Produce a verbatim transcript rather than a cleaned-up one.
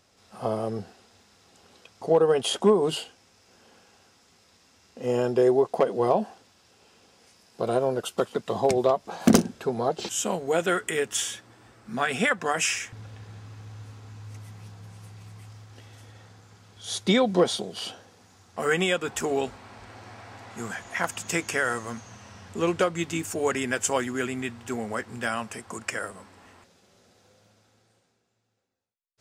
um, quarter inch screws, and they work quite well, but I don't expect it to hold up too much. So whether it's my hairbrush, steel bristles, or any other tool, you have to take care of them. A little W D forty, and that's all you really need to do, and wipe them down, take good care of them.